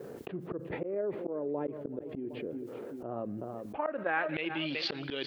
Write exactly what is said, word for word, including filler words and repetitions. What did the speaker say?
to prepare for a life in the future. Um, part of that may be some good